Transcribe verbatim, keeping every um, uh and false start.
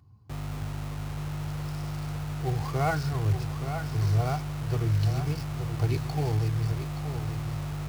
ухаживать за другими приколами.